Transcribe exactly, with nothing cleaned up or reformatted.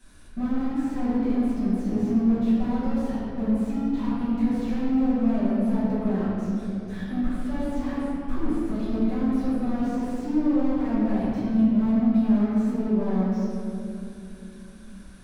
Manning cited instances in which fathers have been seen talking to a stranger male inside the grounds, and professed to have proof that he had gone so far as to steal away by night to meet men beyond the city walls.